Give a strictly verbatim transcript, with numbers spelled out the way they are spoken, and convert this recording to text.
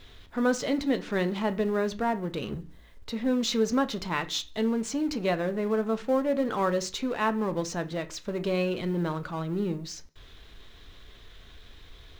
Her most intimate friend had been Rose Bradwardine, to whom she was much attached, and when seen together they would have afforded an artist two admirable subjects for the gay and the melancholy muse.